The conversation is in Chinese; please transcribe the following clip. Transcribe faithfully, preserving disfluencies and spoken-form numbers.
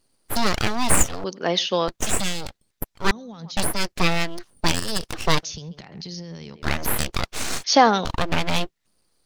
对，因为食物来说，就是往往就是跟回忆和情感就是有关系的。像我奶奶